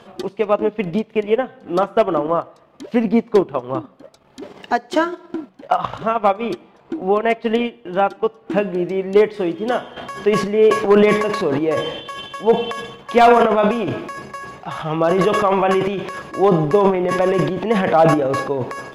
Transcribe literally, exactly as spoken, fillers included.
उसके बाद में फिर गीत के लिए ना नाश्ता बनाऊंगा, फिर गीत को उठाऊंगा। अच्छा? हाँ भाभी, वो ना एक्चुअली रात को थक गई थी, लेट सोई थी ना, तो इसलिए वो लेट तक सो रही है। वो क्या हुआ ना भाभी, हमारी जो काम वाली थी वो दो महीने पहले गीत ने हटा दिया उसको,